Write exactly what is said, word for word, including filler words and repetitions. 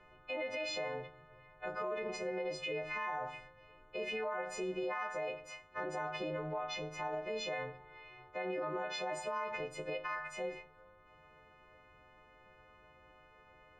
In addition, according to the Ministry of Health, if you are a T V addict and are keen on watching television, then you are much less likely to be active